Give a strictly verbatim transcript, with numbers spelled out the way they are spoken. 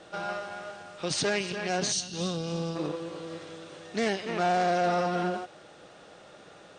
حسین است و نعمت